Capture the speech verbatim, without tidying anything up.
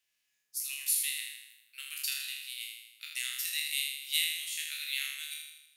Slots में number चार लिखिए। अब ध्यान से देखिए, ये मोशन अगर यहाँ मैं